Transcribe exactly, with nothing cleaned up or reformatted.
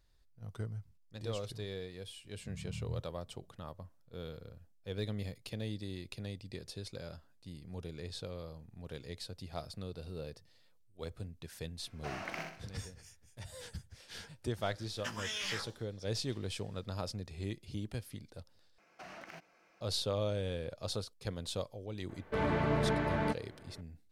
at køre med. Men det er også det, jeg, jeg synes, jeg så, at der var to knapper. Øh, jeg ved ikke, om I kender I, det, kender I de der Tesla'er, de Model S og Model X'er, de har sådan noget, der hedder et Weapon Defense Mode. Det er faktisk sådan, at så, så kører en recirkulation, at den har sådan et he- HEPA-filter. Og så, øh, og så kan man så overleve et biologisk angreb i sådan